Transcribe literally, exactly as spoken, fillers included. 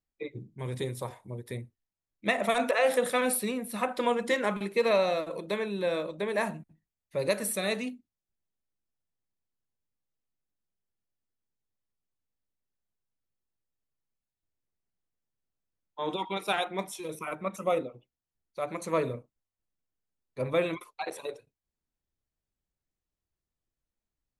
مرتين صح، مرتين. ما فانت اخر خمس سنين انسحبت مرتين قبل كده قدام ال... قدام الاهلي، فجت السنه دي. موضوع كله ساعه ماتش ساعه ماتش فايلر ساعه ماتش فايلر كان فايلر ماسك عليه ساعتها.